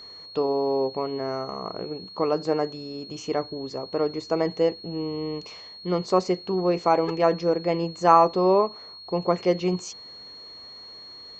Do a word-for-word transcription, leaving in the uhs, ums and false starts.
con, eh, con la zona di, di Siracusa, però giustamente mh, non so se tu vuoi fare un viaggio organizzato con qualche agenzia.